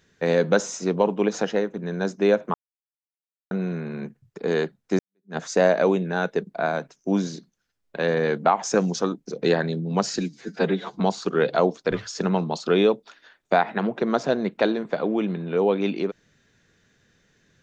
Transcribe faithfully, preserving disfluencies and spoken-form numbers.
آه، بس برضه لسه شايف ان الناس ديت مع آه، تثبت نفسها قوي انها تبقى تفوز آه، باحسن مسل... يعني ممثل في تاريخ مصر او في تاريخ السينما المصريه. فاحنا ممكن مثلا نتكلم في اول من اللي هو جيل ايه